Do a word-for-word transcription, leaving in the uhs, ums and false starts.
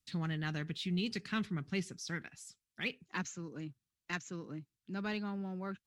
to one another, but you need to come from a place of service, right? Absolutely. Absolutely. Nobody gonna want to work